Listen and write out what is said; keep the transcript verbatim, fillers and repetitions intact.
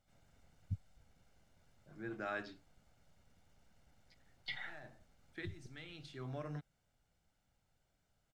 É verdade. É, felizmente eu moro num